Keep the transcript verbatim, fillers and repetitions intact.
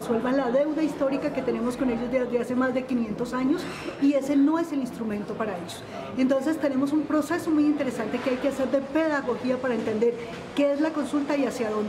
Resuelvan la deuda histórica que tenemos con ellos desde hace más de quinientos años y ese no es el instrumento para ellos. Entonces tenemos un proceso muy interesante que hay que hacer de pedagogía para entender qué es la consulta y hacia dónde.